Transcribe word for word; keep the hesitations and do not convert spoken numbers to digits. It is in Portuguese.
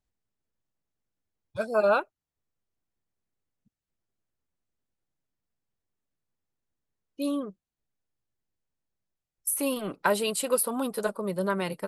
Aham. Sim, sim, a gente gostou muito da comida na América